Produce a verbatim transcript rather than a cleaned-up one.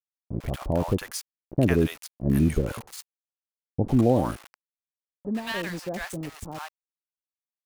We talk politics, candidates, and new bills. Welcome, Lauren. The matter is addressed in this podcast.